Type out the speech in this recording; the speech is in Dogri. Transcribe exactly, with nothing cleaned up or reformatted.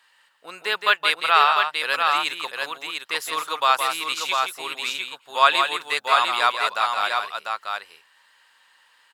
उनदे बड़े भरा रणधीर कपूर ते सुर्गवासी ऋषि कपूर भी बॉलीवुड दे कामयाब अदाकार है।